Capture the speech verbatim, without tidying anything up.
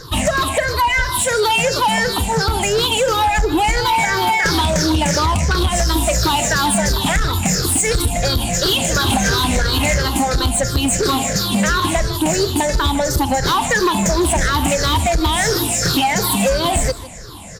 Doctor Vaccillator, please. Pangalan ng five thousand L. six and eight matamang liner ng comment sa Facebook. Outlet tweet ng tamang sagot. After mag-post ang admin natin, man, yes, is